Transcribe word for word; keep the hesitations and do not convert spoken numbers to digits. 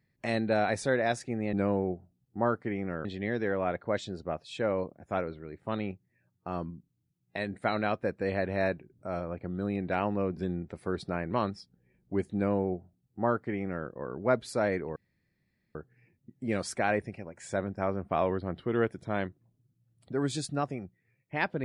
And uh, I started asking the no marketing or engineer there a lot of questions about the show. I thought it was really funny. Um, and found out that they had had uh, like a million downloads in the first nine months with no marketing or, or website or, or, you know, Scott, I think, had like seven thousand followers on Twitter at the time. There was just nothing happening.